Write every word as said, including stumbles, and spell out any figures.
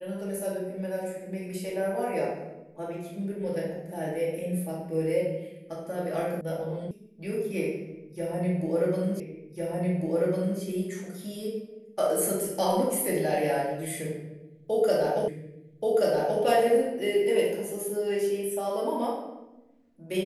Renault'da mesela dökülmeler, çökülme gibi şeyler var ya. Abi iki bin bir model Opel'de en ufak böyle, hatta bir arkada onun diyor ki yani bu arabanın yani bu arabanın şeyi çok iyi. A- satı- almak istediler yani, düşün. O kadar o, o kadar. Opel'lerin e, evet kasası ve şeyi sağlam ama